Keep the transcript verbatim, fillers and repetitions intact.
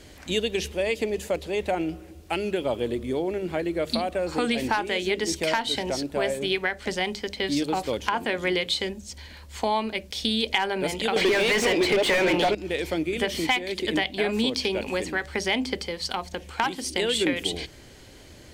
Ihre Gespräche mit Vertretern anderer Religionen, Heiliger Vater, sind Holy Father, your discussions with the representatives of other religions form a key element of your visit to Germany. The fact that you're meeting with representatives of the Protestant Church